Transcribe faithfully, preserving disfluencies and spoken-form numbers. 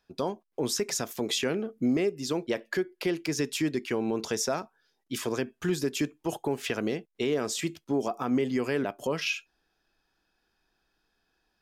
temps. On sait que ça fonctionne, mais disons qu'il n'y a que quelques études qui ont montré ça. Il faudrait plus d'études pour confirmer et ensuite pour améliorer l'approche.